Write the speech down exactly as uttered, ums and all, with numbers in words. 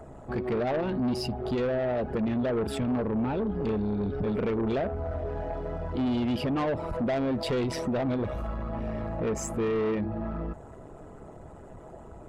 que quedaba, ni siquiera tenían la versión normal, el, el regular, y dije, no, dame el Chase, dámelo. Este,